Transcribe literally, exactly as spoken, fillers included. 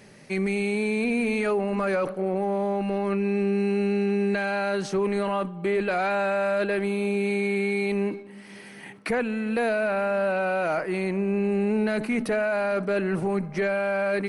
يوم يقوم الناس لرب العالمين كلا إن كتاب الفجار